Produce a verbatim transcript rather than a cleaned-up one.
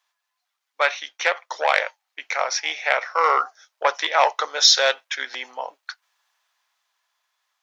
but he kept quiet because he had heard what the alchemist said to the monk.